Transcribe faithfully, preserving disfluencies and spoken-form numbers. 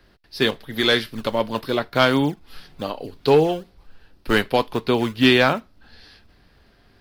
C'est un privilège pour nous capables de rentrer la caillou dans auto, peu importe côté où il y a.